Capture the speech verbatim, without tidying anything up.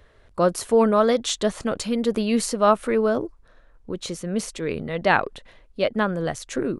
God's foreknowledge doth not hinder the use of our free will, which is a mystery, no doubt, yet none the less true.